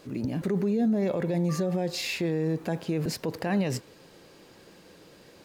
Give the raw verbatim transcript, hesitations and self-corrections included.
Lublinie. Próbujemy organizować takie spotkania z